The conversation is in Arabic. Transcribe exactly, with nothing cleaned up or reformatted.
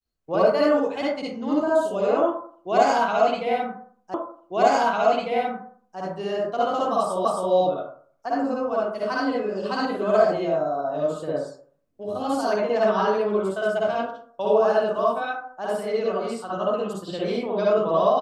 واداله حته نوته صغيره ورقه حوالي كام؟ ورقه حوالي كام؟ قد ثلاث اربع صوابع. قال له هو الحل الحل في الورقه دي يا استاذ. وخلاص على كده يا معلم. والاستاذ دخل هو قال الرافع، قال سيدي الرئيس حضرات المستشارين، وجاب البراءه.